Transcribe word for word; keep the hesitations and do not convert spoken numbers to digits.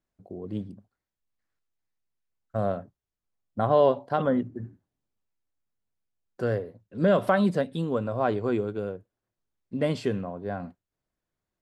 国力，呃，然后他们对没有翻译成英文的话，也会有一个 national 这样，